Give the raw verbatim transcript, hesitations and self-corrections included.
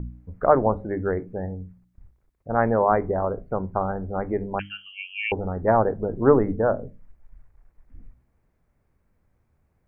God wants to do great things. And I know I doubt it sometimes, and I get in my and I doubt it, but really He does.